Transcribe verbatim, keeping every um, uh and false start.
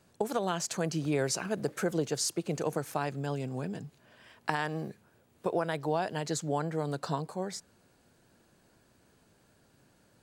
Over the last twenty years, I've had the privilege of speaking to over five million women. And, but when I go out and I just wander on the concourse,